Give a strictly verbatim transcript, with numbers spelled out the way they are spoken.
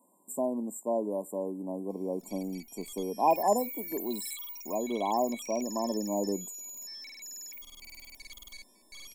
Same in Australia, so, you know, you've got to be eighteen to see it. I, I don't think it was rated R in Australia. It might have been rated